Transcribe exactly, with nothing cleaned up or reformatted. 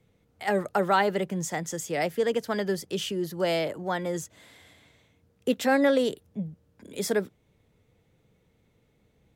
ar- arrive at a consensus here. I feel like it's one of those issues where one is eternally sort of